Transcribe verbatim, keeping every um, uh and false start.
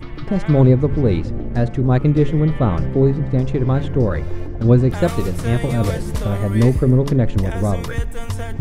Testimony of the police as to my condition when found fully substantiated my story and was accepted as ample evidence that I had no criminal connection with the robbery.